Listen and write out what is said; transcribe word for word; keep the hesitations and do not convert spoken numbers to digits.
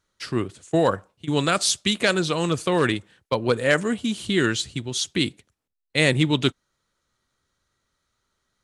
truth. Four, he will not speak on his own authority, but whatever he hears, he will speak, and he will declare